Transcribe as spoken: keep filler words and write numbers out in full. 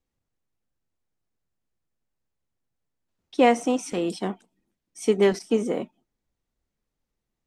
Que assim seja, se Deus quiser.